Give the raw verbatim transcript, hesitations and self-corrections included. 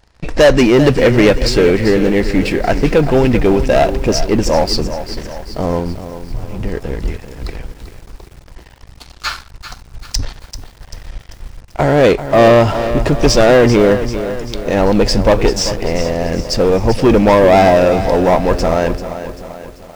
At the end of every episode here in the near future. I think I'm going to go with that because it is awesome. Um, there, there, dude. Okay. All right. Uh, we cook this iron here, and I'll make some buckets. And so hopefully tomorrow I have a lot more time.